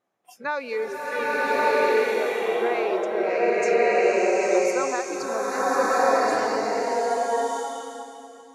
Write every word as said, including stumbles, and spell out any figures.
It's no use. Great, great. I'm so happy to have met you.